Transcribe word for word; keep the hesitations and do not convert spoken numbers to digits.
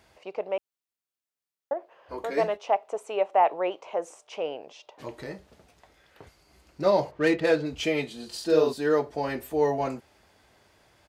If you could make okay. We're going to check to see if that rate has changed. Okay. No, rate hasn't changed. It's still zero point four one.